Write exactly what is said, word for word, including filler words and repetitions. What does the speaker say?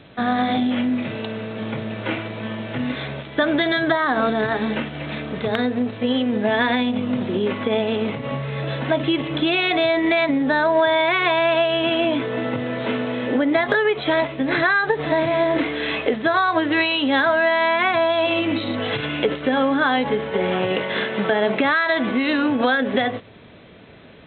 Something about us doesn't seem right these days, like keeps getting in the way. Whenever we try, somehow the plan is always rearranged. It's so hard to say, but I've gotta do what's best.